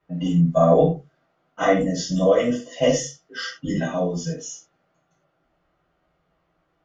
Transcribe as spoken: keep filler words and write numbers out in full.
den Bau eines neuen Festspielhauses.